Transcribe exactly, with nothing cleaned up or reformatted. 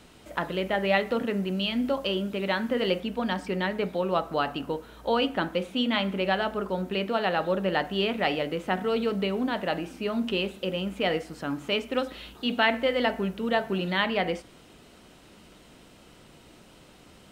Atleta de alto rendimiento e integrante del equipo nacional de polo acuático. Hoy, campesina entregada por completo a la labor de la tierra y al desarrollo de una tradición que es herencia de sus ancestros y parte de la cultura culinaria de su